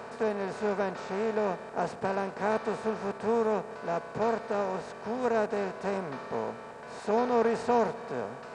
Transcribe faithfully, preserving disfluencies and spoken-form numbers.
e nel suo Vangelo ha spalancato sul futuro la porta oscura del tempo. Sono risorto.